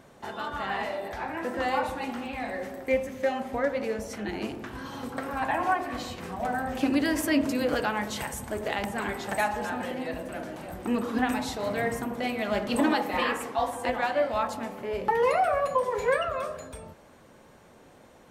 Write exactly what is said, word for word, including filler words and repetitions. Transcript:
About that. I'm gonna have to wash my hair. We have to film four videos tonight. Oh god, I don't want to take a shower. Can't we just like do it like on our chest, like the eggs on our chest That's or something? That's what I'm gonna do. I'm gonna put it on my shoulder or something, or like even oh, on my back. face. I'd rather watch my face. Hello, bonjour.